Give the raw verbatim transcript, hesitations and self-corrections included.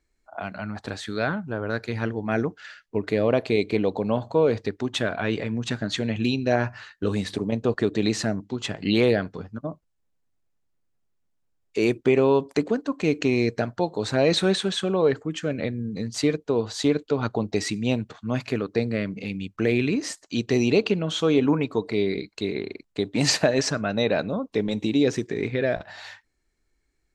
a, a nuestra ciudad. La verdad que es algo malo, porque ahora que, que lo conozco, este, pucha, hay, hay muchas canciones lindas, los instrumentos que utilizan, pucha, llegan, pues, ¿no? Eh, pero te cuento que, que tampoco, o sea, eso, eso es solo escucho en, en, en ciertos, ciertos acontecimientos, no es que lo tenga en, en mi playlist, y te diré que no soy el único que, que, que piensa de esa manera, ¿no? Te mentiría si te dijera.